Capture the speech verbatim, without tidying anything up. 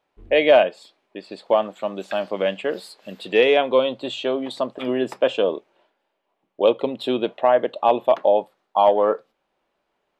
Hey guys, this is Juan from Design for Ventures, and today I'm going to show you something really special. Welcome to the private alpha of our